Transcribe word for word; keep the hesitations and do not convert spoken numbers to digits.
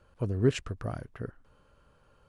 of the rich proprietor.